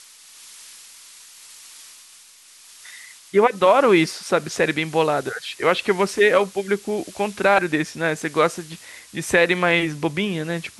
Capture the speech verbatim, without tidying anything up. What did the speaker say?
E eu adoro isso, sabe? Série bem bolada. Eu acho eu acho que você é o público o contrário desse, né? Você gosta de, de série mais bobinha, né? Tipo,